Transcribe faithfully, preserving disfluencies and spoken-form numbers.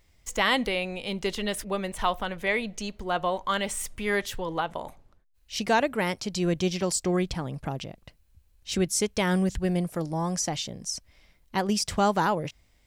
understanding Indigenous women's health on a very deep level, on a spiritual level. She got a grant to do a digital storytelling project. She would sit down with women for long sessions, at least twelve hours.